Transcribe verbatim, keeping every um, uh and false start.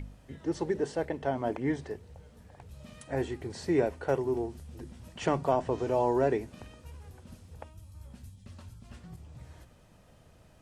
This will be the second time I've used it. As you can see, I've cut a little chunk off of it already.